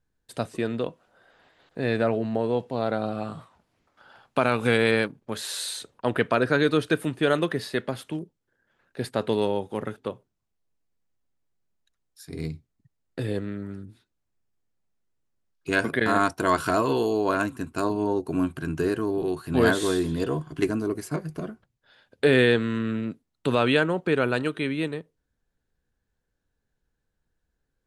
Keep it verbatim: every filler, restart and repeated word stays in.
está haciendo eh, de algún modo para, para que, pues, aunque parezca que todo esté funcionando, que sepas tú que está todo correcto. Sí. Em, ¿Y has, porque, has trabajado o has intentado como emprender o generar algo de pues, dinero aplicando lo que sabes hasta ahora? em, todavía no, pero el año que viene